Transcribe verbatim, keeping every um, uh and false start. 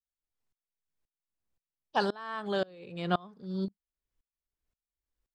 ชั้นล่างเลย อย่างเงี้ยเนาะ อืม